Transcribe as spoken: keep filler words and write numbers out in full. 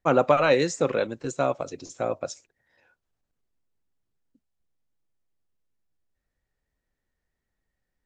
Ojalá para esto, realmente estaba fácil, estaba fácil.